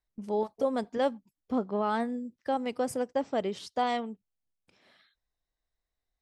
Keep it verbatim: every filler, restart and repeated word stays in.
वो तो मतलब भगवान का, मेरे को ऐसा लगता है फरिश्ता है उन।